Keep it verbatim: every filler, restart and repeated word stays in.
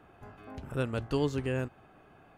And then my doors again.